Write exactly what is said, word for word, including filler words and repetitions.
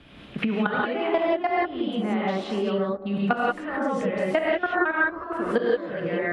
If you want to get a shield, you fuck closer, step your arm closer.